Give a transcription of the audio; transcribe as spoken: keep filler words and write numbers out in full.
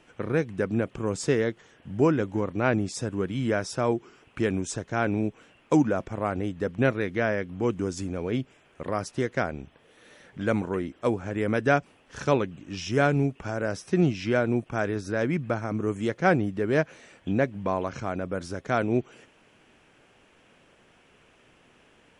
ڕێک دەبنە پرۆسەیەک بۆ لە گۆڕنانی سەروەری یاسا و پێنووسەکان و ئەو لاپەڕانەی دەبنە ڕێگایەک بۆ دۆزینەوەی ڕاستیەکان. لەم ڕۆی ئەو هەرێمەدا خەڵک ژیان و پاراستنی ژیان و پارێزراوی بە هەمرۆڤیەکانی دەوێ نەک باڵەخانە بەرزەکان و